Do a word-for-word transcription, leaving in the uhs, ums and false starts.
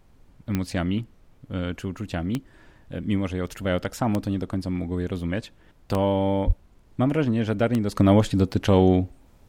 emocjami czy uczuciami, mimo że je odczuwają tak samo, to nie do końca mogą je rozumieć, to mam wrażenie, że dary niedoskonałości dotyczą